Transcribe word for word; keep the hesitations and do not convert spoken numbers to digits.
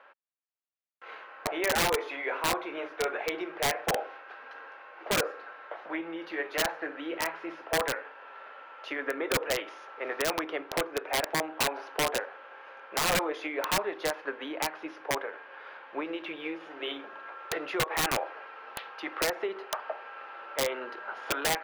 Here I will show you how to install the heating platform. First, we need to adjust the Z-axis supporter to the middle place, and then we can put the platform on the supporter. Now I will show you how to adjust the Z-axis supporter. We need to use the control panel to press it and select